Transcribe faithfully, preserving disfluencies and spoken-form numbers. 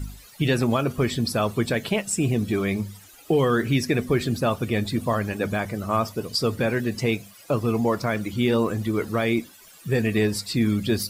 he doesn't want to push himself, which I can't see him doing, or he's going to push himself again too far and end up back in the hospital. So better to take a little more time to heal and do it right than it is to just